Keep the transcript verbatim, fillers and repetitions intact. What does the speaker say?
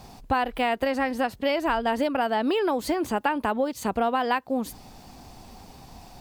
perquè tres anys després, al desembre de mil nou-cents setanta-vuit, s'aprova la Constitució.